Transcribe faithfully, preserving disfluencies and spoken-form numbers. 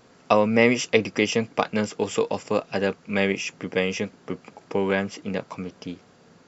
our marriage education partners also offer other marriage preparation programmes in the community